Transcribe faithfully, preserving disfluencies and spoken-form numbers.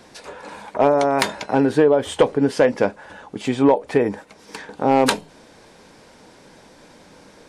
uh, and a zero stop in the centre, which is locked in. Um,